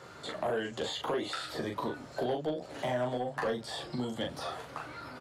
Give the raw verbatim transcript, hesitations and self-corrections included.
are a disgrace to the global animal rights movement.